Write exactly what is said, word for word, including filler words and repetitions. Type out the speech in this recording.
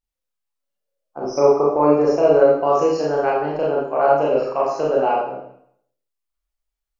Penseu que poi de ser del posa generalmente nel forat de l'escorça de l'arbre.